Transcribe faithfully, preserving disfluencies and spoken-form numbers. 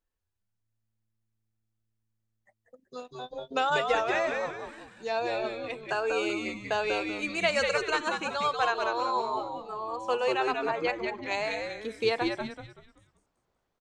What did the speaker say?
No, ya veo, ya veo, está bien, está bien. Y mira, hay otro plan así como para no, no solo ir a la playa, como que quisiera.